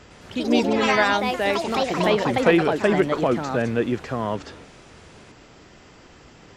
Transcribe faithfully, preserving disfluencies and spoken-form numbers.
Keep moving them around, so it's not favourite, favourite, favourite quote then that you've carved.